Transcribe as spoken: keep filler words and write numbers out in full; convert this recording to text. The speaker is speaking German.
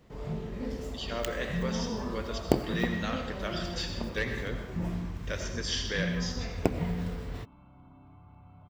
Ich habe etwas über das Problem nachgedacht und denke, dass es schwer ist.